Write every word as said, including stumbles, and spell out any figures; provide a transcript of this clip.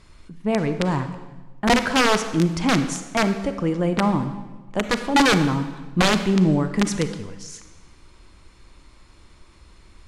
very black, and the colors intense and thickly laid on, that the phenomenon might be more conspicuous.